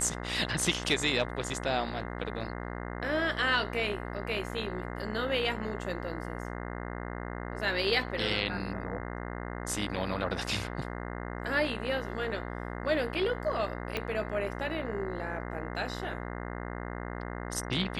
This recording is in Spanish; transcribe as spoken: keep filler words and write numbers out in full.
Sí, así que sí, ah, pues sí estaba mal, perdón. Ah, ah, ok, ok, sí. No veías mucho entonces. O sea, veías, pero Eh, no tanto. no. Sí, no, no, la verdad que no. Ay, Dios, bueno. Bueno, qué loco, eh, pero por estar en la pantalla. Sí,